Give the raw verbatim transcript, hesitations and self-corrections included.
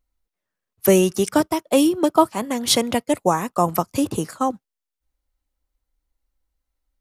Vì chỉ có tác ý mới có khả năng sinh ra kết quả, còn vật thí thì không.